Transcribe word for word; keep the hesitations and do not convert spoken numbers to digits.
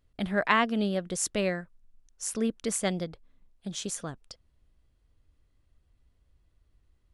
In her agony of despair, sleep descended, and she slept.